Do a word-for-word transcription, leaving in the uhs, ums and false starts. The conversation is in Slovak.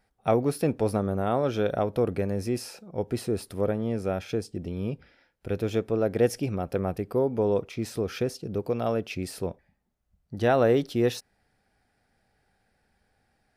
Augustín poznamenal, že autor Genesis opisuje stvorenie za šesť dní, pretože podľa gréckych matematikov bolo číslo šesť dokonalé číslo. Ďalej tiež